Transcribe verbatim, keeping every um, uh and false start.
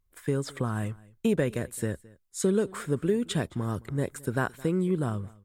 feels fly. eBay gets it. So look for the blue check mark next to that thing you love.